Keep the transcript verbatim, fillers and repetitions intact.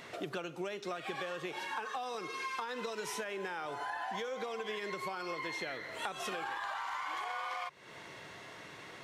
You've got a great likeability. And Owen, I'm going to say now, you're going to be in the final of the show. Absolutely.